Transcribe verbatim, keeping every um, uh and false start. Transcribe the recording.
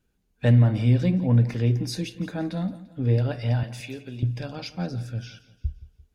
Wenn man Hering ohne Gräten züchten könnte, wäre er ein viel beliebterer Speisefisch.